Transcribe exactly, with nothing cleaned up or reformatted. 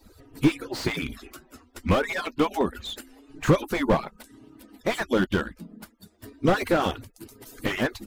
Eagle Seed, Muddy Outdoors, Trophy Rock, Antler Dirt, Nikon, and